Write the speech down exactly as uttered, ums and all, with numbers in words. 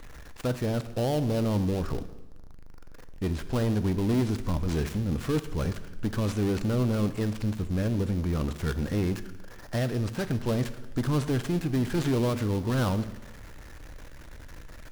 such as all men are mortal. It is plain that we believe this proposition in the first place because there is no known instance of men living beyond a certain age, and in the second place because there seem to be physiological grounds